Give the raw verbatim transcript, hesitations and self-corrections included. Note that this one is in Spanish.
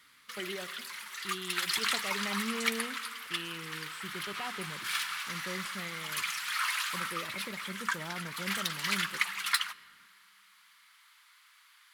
olvídate. Y empieza a caer una nieve que si te toca te morís. Entonces, como que aparte la gente se va dando cuenta en el momento.